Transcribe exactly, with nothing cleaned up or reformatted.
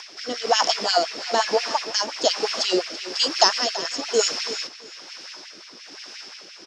N ba N ba bốn một tám chạy cùng chiều khiến cả hai ngã xuống đường.